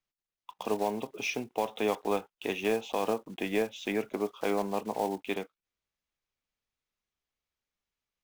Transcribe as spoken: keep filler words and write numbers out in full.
Корбанлык өчен пар тояклы — кәҗә, сарык, дөя, сыер кебек хайваннарны алу кирәк.